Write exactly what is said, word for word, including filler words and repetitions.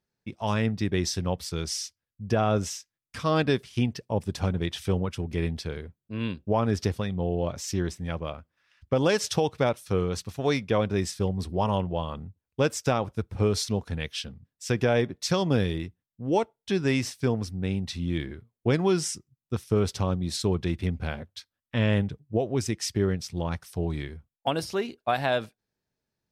the IMDb synopsis does kind of hint of the tone of each film, which we'll get into. Mm. One is definitely more serious than the other. But let's talk about first, before we go into these films one-on-one, let's start with the personal connection. So, Gabe, tell me, what do these films mean to you? When was the first time you saw Deep Impact, and what was the experience like for you? Honestly, I have